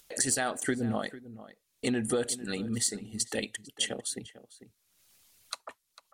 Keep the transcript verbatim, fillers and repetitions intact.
is out through the night, inadvertently missing his date with Chelsea.